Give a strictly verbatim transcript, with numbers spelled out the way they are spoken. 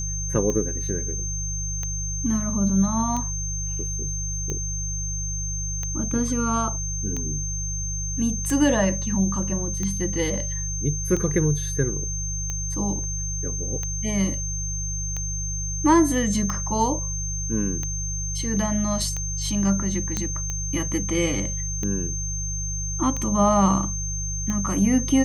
サボってたりしてたけど。なるほどな。そうそうそう。私はうん。みっつぐらい基本掛け持ちしてて、みっつ掛け持ちしてるの？そやば。う。で、まず塾講、うん。集団のし進学塾塾やってて、うん。あとは、なんか有給